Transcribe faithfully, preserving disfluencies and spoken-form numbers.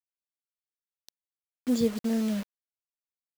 девять ноль ноль.